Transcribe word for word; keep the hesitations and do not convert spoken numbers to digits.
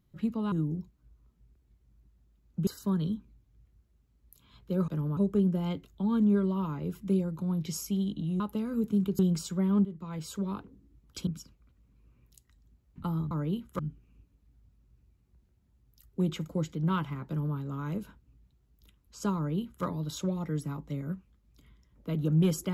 people who be funny. They're hoping that on your live, they are going to see you out there who think it's being surrounded by SWAT teams. Um, sorry, from, which of course did not happen on my live. Sorry for all the SWATers out there that you missed out.